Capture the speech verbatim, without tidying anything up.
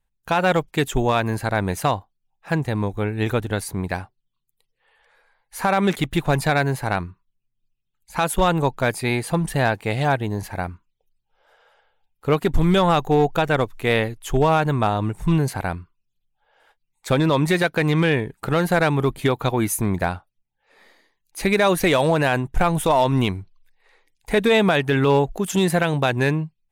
까다롭게 좋아하는 사람에서 한 대목을 읽어드렸습니다. 사람을 깊이 관찰하는 사람, 사소한 것까지 섬세하게 헤아리는 사람, 그렇게 분명하고 까다롭게 좋아하는 마음을 품는 사람. 저는 엄지혜 작가님을 그런 사람으로 기억하고 있습니다. 책이라웃의 영원한 프랑수와 엄님, 태도의 말들로 꾸준히 사랑받는